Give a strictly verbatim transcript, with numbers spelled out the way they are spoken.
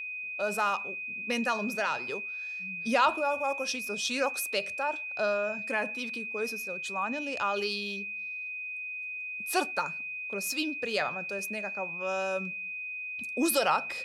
za mentalnom zdravlju. Mm-hmm. Jako, jako, jako šisto, širok spektar uh, kreativki koji su se učlanili, ali crta kroz svim prijavama, to jest nekakav uh, uzorak